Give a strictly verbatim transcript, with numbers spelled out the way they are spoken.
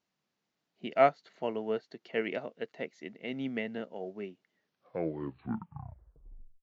He asked followers to carry out attacks in any manner or way. However,